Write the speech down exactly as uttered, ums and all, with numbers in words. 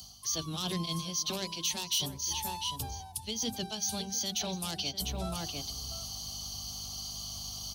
Submodern and historic attractions. Attractions. Visit the bustling Central Market. Central Market.